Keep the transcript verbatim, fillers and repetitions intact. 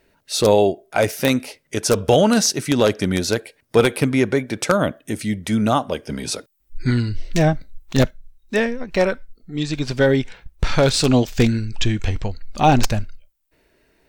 So I think it's a bonus if you like the music, but it can be a big deterrent if you do not like the music. Hmm. Yeah. Yep. Yeah, I get it. Music is a very personal thing to people. I understand.